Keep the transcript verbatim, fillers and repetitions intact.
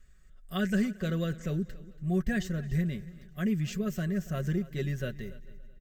आजही करवा चौथ मोठ्या श्रद्धेने आणि विश्वासाने साजरी केली जाते.